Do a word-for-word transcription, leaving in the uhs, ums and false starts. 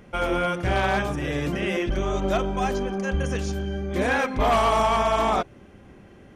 ከሴቴቱ ገባች ምትቀድስሽ ገባ